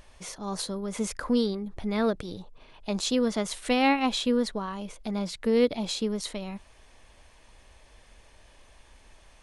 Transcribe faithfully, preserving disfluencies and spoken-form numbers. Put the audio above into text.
This also was his queen, Penelope, and she was as fair as she was wise, and as good as she was fair.